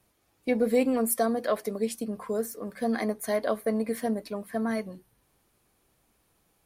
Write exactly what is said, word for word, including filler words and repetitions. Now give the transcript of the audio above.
Wir bewegen uns damit auf dem richtigen Kurs und können eine zeitaufwendige Vermittlung vermeiden.